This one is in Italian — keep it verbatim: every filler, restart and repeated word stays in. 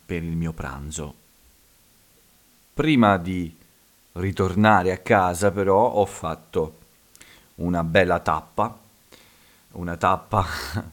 per il mio pranzo. Prima di ritornare a casa però ho fatto una bella tappa, una tappa